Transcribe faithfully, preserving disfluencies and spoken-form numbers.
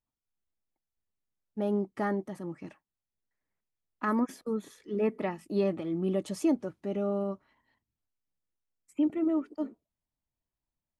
Me encanta esa mujer. Amo sus letras y es del mil ochocientos, pero siempre me gustó.